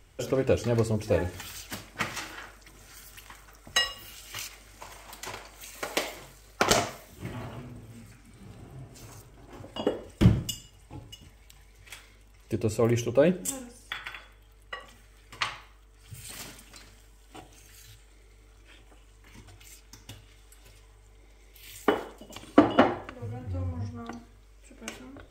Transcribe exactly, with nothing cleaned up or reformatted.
Tobie też, nie? Bo są cztery. Ty to solisz tutaj?